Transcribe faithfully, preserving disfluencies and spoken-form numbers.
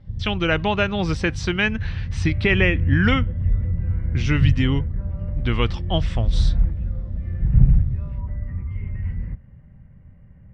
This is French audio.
De la bande-annonce de cette semaine, c'est quel est le jeu vidéo de votre enfance?